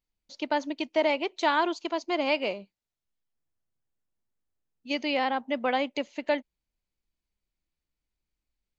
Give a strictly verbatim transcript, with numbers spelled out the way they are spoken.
उसके पास में कितने रह गए? चार उसके पास में रह गए। ये तो यार आपने बड़ा ही डिफिकल्ट।